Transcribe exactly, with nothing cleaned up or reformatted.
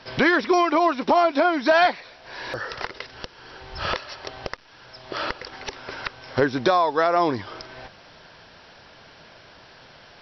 Deer's going towards the pontoon, Zach. There's a dog right on him.